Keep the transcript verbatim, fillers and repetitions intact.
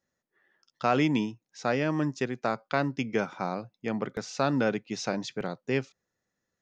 Kali ini, saya menceritakan tiga hal yang berkesan dari kisah inspiratif